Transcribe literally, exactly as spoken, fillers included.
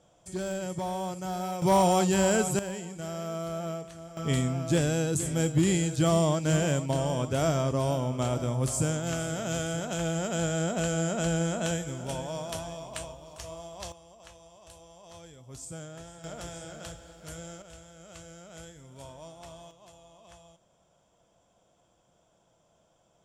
با نوای زینب این جسم بی جان مادر آمد حسین وای حسین